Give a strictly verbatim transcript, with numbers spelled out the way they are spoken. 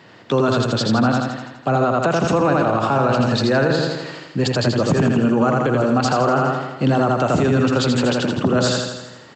todas estas semanas para adaptar su forma de trabajar a las necesidades de esta situación en primer lugar, pero además ahora en la adaptación de nuestras infraestructuras